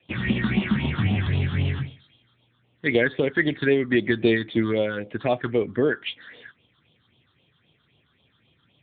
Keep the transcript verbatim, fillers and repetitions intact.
Hey guys, so I figured today would be a good day to uh, to talk about Birch.